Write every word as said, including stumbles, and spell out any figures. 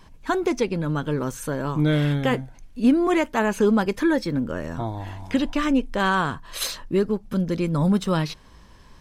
현대적인 음악을 넣었어요. 네. 그러니까 인물에 따라서 음악이 틀어지는 거예요. 어. 그렇게 하니까 외국 분들이 너무 좋아하시.